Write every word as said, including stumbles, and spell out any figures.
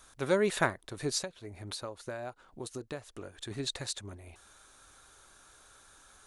The very fact of his settling himself there was the death blow to his testimony.